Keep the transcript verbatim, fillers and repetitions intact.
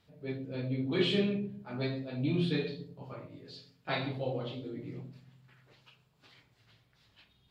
with a new question and with a new set of ideas. Thank you for watching the video.